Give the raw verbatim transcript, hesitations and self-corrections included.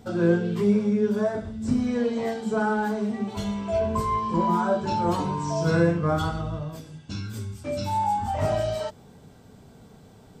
Wie Reptilien sein, wo haltet uns schön warm.